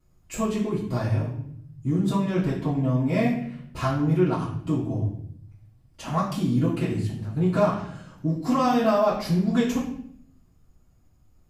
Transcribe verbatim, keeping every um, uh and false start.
처지고 있다예요. 윤석열 대통령의 방미를 앞두고 정확히 이렇게 돼 있습니다. 그러니까 우크라이나와 중국의 초,